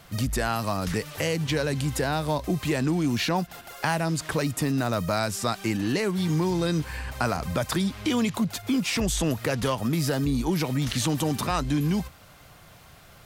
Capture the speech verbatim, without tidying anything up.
guitare des Edge à la guitare, au piano et au chant, Adams Clayton à la basse et Larry Mullen à la batterie. Et on écoute une chanson qu'adorent mes amis aujourd'hui qui sont en train de nous